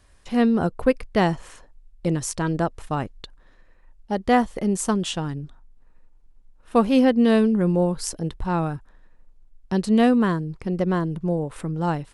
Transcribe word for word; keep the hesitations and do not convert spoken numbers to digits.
him a quick death in a stand-up fight, a death in sunshine. For he had known remorse and power, and no man can demand more from life.